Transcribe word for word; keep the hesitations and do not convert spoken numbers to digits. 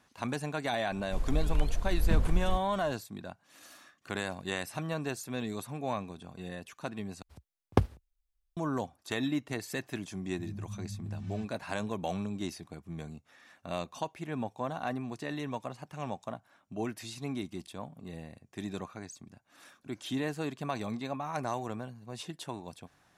담배 생각이 아예 안 나요. 금연 성공 축하해주세요. 금연 하셨습니다. 그래요. 예, 삼 년 됐으면 이거 성공한 거죠. 예, 축하드리면서. 선물로 젤리테 세트를 준비해드리도록 하겠습니다. 뭔가 다른 걸 먹는 게 있을 거예요, 분명히. 어, 커피를 먹거나 아니면 뭐 젤리를 먹거나 사탕을 먹거나 뭘 드시는 게 있겠죠. 예, 드리도록 하겠습니다. 그리고 길에서 이렇게 막 연기가 막 나오고 그러면 그건 싫죠, 그거죠.